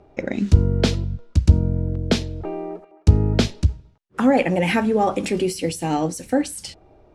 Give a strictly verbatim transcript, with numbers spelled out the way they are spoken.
All right, I'm going to have you all introduce yourselves first.